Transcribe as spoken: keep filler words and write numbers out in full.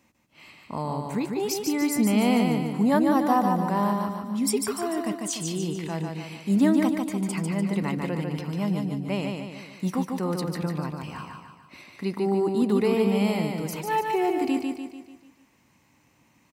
어, 브리트니 스피어스는 공연마다 뭔가 뮤지컬 같이 그런 인형 같은 장면들을 만들어내는 경향이 있는데 이 곡도 좀 그런 것 같아요. 그리고 이 노래에는 또 생활 표현들이